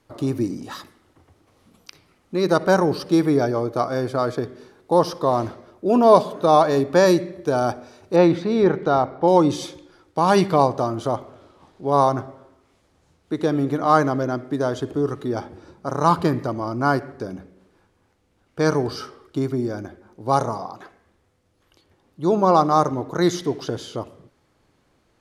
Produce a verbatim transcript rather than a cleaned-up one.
kiviä. Niitä peruskiviä, joita ei saisi koskaan unohtaa, ei peittää, ei siirtää pois paikaltansa, vaan pikemminkin aina meidän pitäisi pyrkiä rakentamaan näiden peruskivien varaan. Jumalan armo Kristuksessa